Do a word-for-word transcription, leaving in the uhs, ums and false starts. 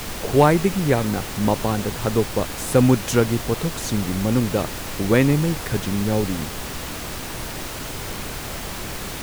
ꯈ꯭ꯋꯥꯏꯗꯒꯤ ꯌꯥꯝꯅ ꯃꯄꯥꯟꯗ ꯊꯥꯗꯣꯛꯄ ꯁꯃꯨꯗ꯭ꯔꯒꯤ ꯄꯣꯠꯊꯣꯛꯁꯤꯡꯒꯤ ꯃꯅꯨꯡꯗ ꯋꯦꯅꯦꯃꯩ ꯈꯥꯖꯤꯡ ꯌꯥꯎꯔꯤ꯫